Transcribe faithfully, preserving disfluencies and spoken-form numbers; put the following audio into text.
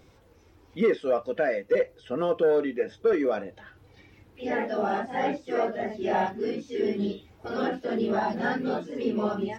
イエスは答えて、その通りですと言われた。ピラトは祭司長たちや群衆に、この人には何の罪も見つ